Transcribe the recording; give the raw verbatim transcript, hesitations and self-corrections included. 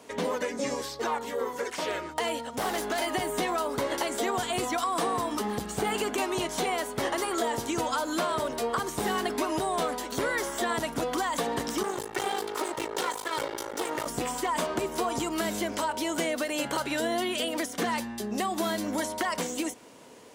More than you, stop your eviction. Hey, one is better than zero, and zero is your own home. Sega gave me a chance, and they left you alone. I'm Sonic with more, you're Sonic with less. You've been creepypasta with no success. Before you mention popularity, popularity ain't respect. No one respects you.